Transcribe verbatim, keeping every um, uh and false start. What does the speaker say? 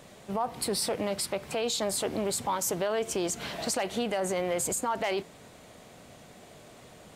live up to certain expectations, certain responsibilities, just like he does in this. It's not that he